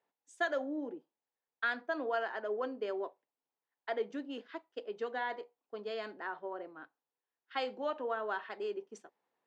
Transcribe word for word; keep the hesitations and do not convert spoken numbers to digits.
saɗa wuuri an tan wala aɗa wonde woɓɓe aɗa jogii hakke e jogaade ko njeyanɗaa hoore ma hay gooto waawaa haɗeede kisam